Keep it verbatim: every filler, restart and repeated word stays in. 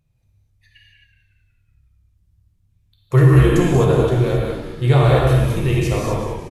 不是不是中国的这个一个好像挺拼的一个小狗。